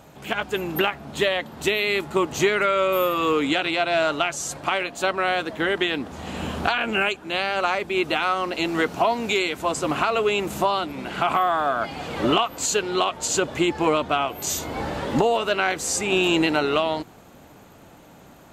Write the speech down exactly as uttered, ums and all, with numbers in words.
Captain Blackjack, Dave Kojiro, yada yada, last pirate samurai of the Caribbean. And right now I be down in Roppongi for some Halloween fun. Haha, lots and lots of people about. More than I've seen in a long